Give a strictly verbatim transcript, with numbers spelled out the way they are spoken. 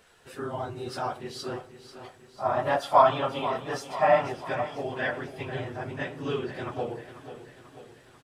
through on these, obviously. Uh, and that's fine, you don't need it. This tag is going to hold everything in. I mean, that glue is going to hold